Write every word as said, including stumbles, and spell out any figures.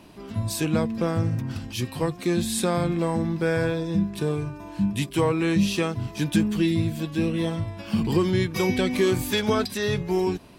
Ce lapin, je crois que ça l'embête. Dis-toi le chien, je ne te prive de rien. Remue donc ta queue, fais-moi tes beaux.